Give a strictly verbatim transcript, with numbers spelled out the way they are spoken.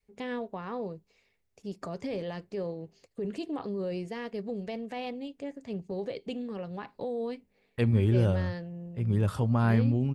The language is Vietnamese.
cao quá rồi, thì có thể là kiểu khuyến khích mọi người ra cái vùng ven ven ấy, các thành phố vệ tinh hoặc là ngoại ô ấy, em nghĩ để là mà em nghĩ là không ai đấy. muốn